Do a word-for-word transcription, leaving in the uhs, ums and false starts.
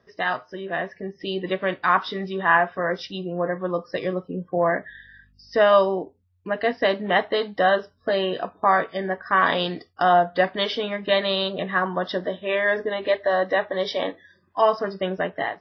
out so you guys can see the different options you have for achieving whatever looks that you're looking for. So, like I said, method does play a part in the kind of definition you're getting and how much of the hair is going to get the definition, all sorts of things like that.